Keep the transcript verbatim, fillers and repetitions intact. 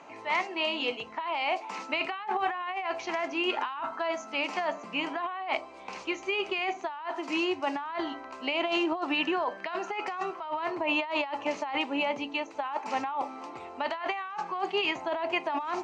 Fan ने ये लिखा है, बेकार हो रहा है अक्षरा जी, आपका स्टेटस गिर रहा है, किसी के साथ भी बना ले रही हो वीडियो, कम से कम पवन भैया या खेसारी भैया जी के साथ बनाओ। बता दें आपको कि इस तरह के तमाम